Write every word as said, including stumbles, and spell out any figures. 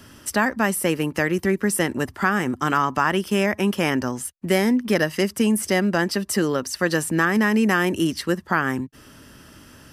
Start by saving thirty-three percent with Prime on all body care and candles. Then get a fifteen stem bunch of tulips for just nine ninety-nine each with Prime.